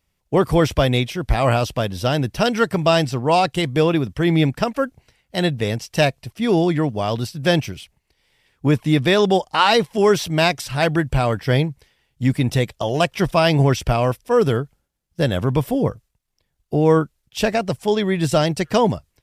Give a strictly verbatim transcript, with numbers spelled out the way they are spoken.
Workhorse by nature, powerhouse by design, the Tundra combines the raw capability with premium comfort and advanced tech to fuel your wildest adventures. With the available iForce Max hybrid powertrain, you can take electrifying horsepower further than ever before. Or check out the fully redesigned Tacoma,